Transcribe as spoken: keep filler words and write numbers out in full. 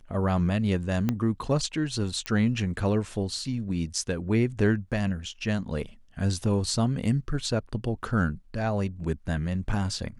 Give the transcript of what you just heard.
Around many of them grew clusters of strange and colorful seaweeds that waved their banners gently, as though some imperceptible current dallied with them in passing.